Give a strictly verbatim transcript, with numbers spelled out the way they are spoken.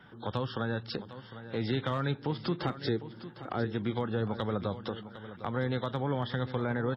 কথাও শোনা যাচ্ছে। এই যে কারণেই প্রস্তুত থাকছে আর যে বিপর্যয় মোকাবেলা দপ্তর। আমরা এই নিয়ে কথা বলবো, আমার সঙ্গে ফোন লাইনে রয়েছে